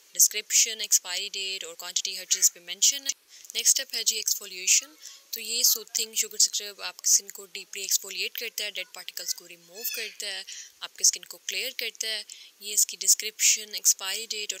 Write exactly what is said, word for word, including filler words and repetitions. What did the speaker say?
Description, expiry date और quantity हर चीज़ पे mention है। नेक्स्ट स्टेप है जी एक्सफोलिएशन। तो ये सूथिंग शुगर स्क्रब आपकी स्किन को डीपली एक्सफोलिएट करता है, डेड पार्टिकल्स को रिमूव करता है, आपके स्किन को क्लियर करता है। ये इसकी डिस्क्रिप्शन, एक्सपायरी डेट और